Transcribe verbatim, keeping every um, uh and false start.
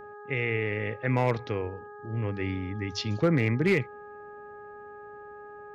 e è morto uno dei, dei cinque membri e